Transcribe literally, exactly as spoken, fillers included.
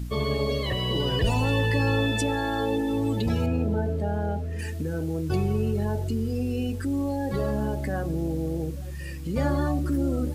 Walau kau jauh di mata, namun di hatiku ada kamu yang ku